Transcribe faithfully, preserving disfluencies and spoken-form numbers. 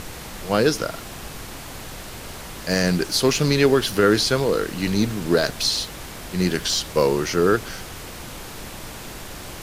Why is that? And social media works very similar. You need reps. You need exposure.